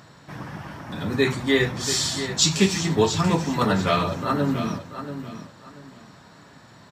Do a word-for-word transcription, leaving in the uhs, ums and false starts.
근데 그게 지켜주지 못한 것뿐만 아니라 나는 나는